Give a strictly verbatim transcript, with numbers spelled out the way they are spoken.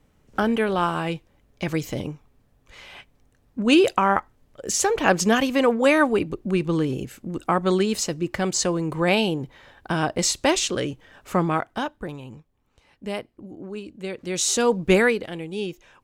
underlie everything. We are sometimes not even aware we we believe. Our beliefs have become so ingrained, uh, especially from our upbringing, that we they're, they're so buried underneath,